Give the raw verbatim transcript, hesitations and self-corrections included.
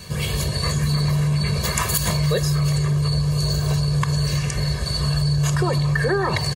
What? Good girl.